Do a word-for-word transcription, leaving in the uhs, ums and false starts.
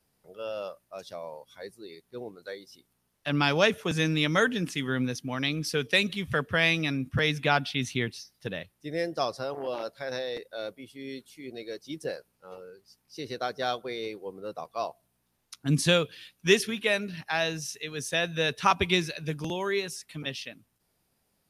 两个呃小孩子也跟我们在一起。And my wife was in the emergency room this morning, so thank you for praying and praise God she's here today. 今天早晨我太太呃必须去那个急诊，呃谢谢大家为我们的祷告。And so this weekend, as it was said, the topic is the Glorious Commission.